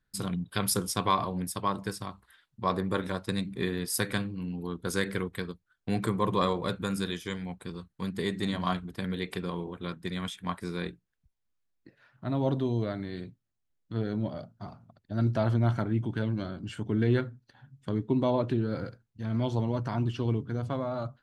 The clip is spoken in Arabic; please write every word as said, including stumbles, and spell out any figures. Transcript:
مثلا من خمسة لسبعة أو من سبعة لتسعة، وبعدين برجع تاني آه، السكن وبذاكر وكده. ممكن برضو أوقات بنزل الجيم وكده. وأنت إيه الدنيا معاك، بتعمل إيه كده، ولا الدنيا ماشية معاك إزاي؟ انا برضو يعني آه، م- آه، يعني انت عارف ان انا خريج وكده، مش في كليه. فبيكون بقى وقت، يعني معظم الوقت عندي شغل وكده.